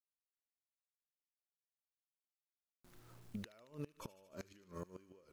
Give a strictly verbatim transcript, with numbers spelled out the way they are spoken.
Dial in a call as you normally would.